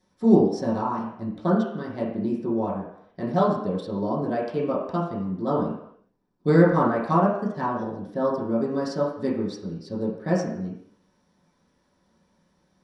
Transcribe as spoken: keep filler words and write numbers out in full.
"Fool," said I, and plunged my head beneath the water, and held it there so long that I came up puffing and blowing. Whereupon I caught up the towel and fell to rubbing myself vigorously, so that presently